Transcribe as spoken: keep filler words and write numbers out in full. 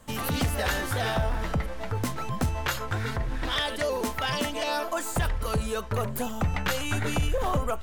This dancer. My Joe, fine girl. Oh, shaka yokoto, baby, oh rock